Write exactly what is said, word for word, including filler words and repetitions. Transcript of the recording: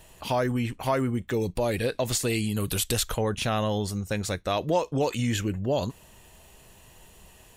how we how we would go about it. Obviously, you know, there's Discord channels and things like that. What what you would want